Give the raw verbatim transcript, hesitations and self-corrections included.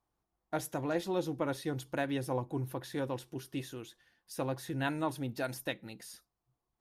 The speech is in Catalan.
Estableix les operacions prèvies a la confecció dels postissos, seleccionant-ne els mitjans tècnics.